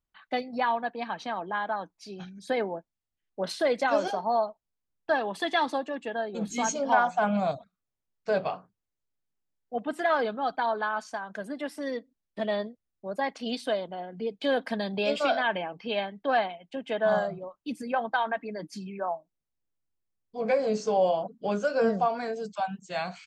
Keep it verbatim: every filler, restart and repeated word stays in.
跟腰那边好像有拉到筋，所以我我睡觉的时候，对我睡觉的时候就觉得有酸痛，急性拉伤了，对吧？我不知道有没有到拉伤，可是就是可能我在提水呢，连就是可能连续那两天，对，就觉得有一直用到那边的肌肉。我跟你说，我这个方面是专家，